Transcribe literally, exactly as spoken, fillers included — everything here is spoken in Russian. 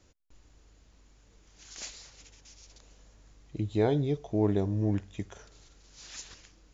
я не коля мультик